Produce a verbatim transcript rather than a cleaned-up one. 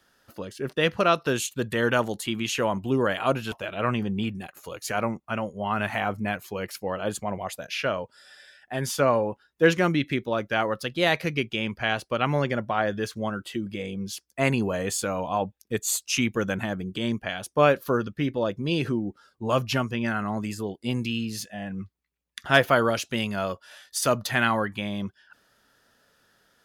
Netflix. If they put out the the Daredevil T V show on Blu-ray, I would have just that. I don't even need Netflix. I don't I don't want to have Netflix for it. I just want to watch that show. And so there's going to be people like that where it's like, yeah, I could get Game Pass, but I'm only going to buy this one or two games anyway. So I'll, it's cheaper than having Game Pass. But for the people like me who love jumping in on all these little indies, and Hi-Fi Rush being a sub ten hour game,